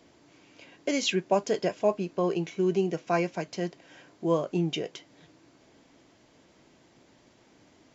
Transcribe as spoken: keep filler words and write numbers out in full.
It is reported that four people, including the firefighter, were injured.